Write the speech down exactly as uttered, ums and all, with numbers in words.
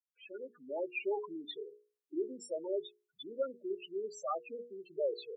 ક્ષણિક મોજ શોખની છે એવી સમજ જીવન કૂચનું સાચું પીઠબળ છે.